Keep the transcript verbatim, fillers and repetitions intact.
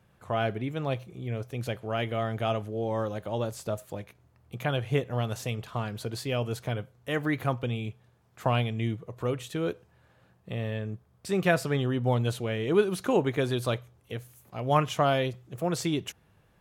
Cry, but even like, you know, things like Rygar and God of War, like all that stuff, like it kind of hit around the same time. So to see all this kind of every company trying a new approach to it, and seeing Castlevania Reborn this way, it was, it was cool because it's like, if I want to try, if I want to see it